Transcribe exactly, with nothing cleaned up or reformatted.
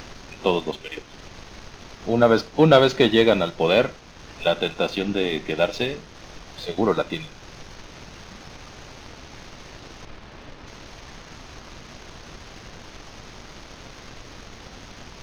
todos los periodos. Una vez, una vez que llegan al poder, la tentación de quedarse, seguro la tienen.